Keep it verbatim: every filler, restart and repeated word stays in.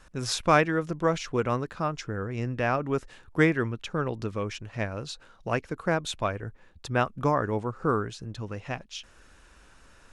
The spider of the brushwood, on the contrary, endowed with greater maternal devotion, has, like the crab spider, to mount guard over hers until they hatch.